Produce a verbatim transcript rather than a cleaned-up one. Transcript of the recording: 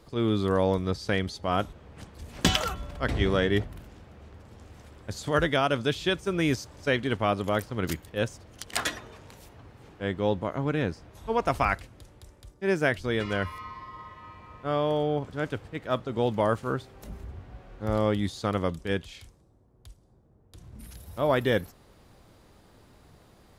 clues are all in the same spot. Fuck you, lady. I swear to God, if this shit's in these safety deposit boxes, I'm gonna be pissed. Okay, gold bar. Oh, it is. Oh, what the fuck? It is actually in there. Oh, do I have to pick up the gold bar first? Oh, you son of a bitch. Oh, I did.